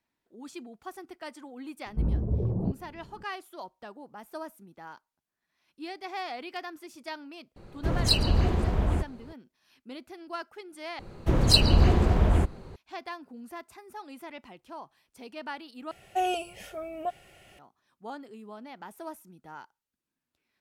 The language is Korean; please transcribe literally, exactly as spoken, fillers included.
오십오 퍼센트까지로 올리지 않으면 공사를 허가할 수 없다고 맞서왔습니다. 이에 대해 에릭 아담스 시장 및 도노반 회장 등은 맨해튼과 퀸즈에 해당 공사 찬성 의사를 밝혀 재개발이 이루어졌다며 원 의원에 맞서왔습니다.